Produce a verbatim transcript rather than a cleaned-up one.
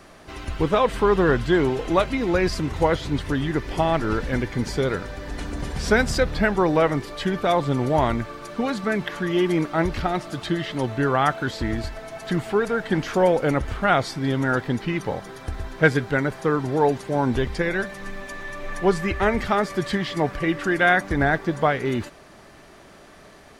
Without further ado, let me lay some questions for you to ponder and to consider. Since September eleventh, two thousand one, who has been creating unconstitutional bureaucracies to further control and oppress the American people? Has it been a third world foreign dictator? Was the unconstitutional Patriot Act enacted by a